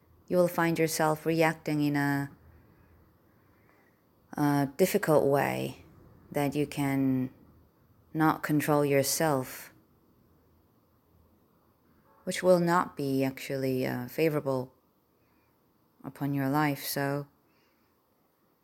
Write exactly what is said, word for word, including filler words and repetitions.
you will find yourself reacting in a, a difficult way that you can not control yourself, which will not be actually uh, favorable upon your life. So